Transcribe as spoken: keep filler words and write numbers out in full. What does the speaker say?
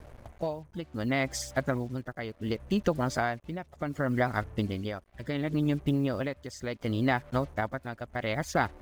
o click mo next at mapupunta kayo ulit dito kung saan pinaka-confirm lang ang pin ninyo. Lagay lang ninyo pin nyo ulit just like kanina, no? Dapat magkaparehas sa